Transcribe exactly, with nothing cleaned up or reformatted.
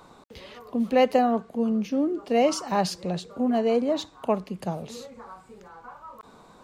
Completen el conjunt tres ascles, una d'elles corticals.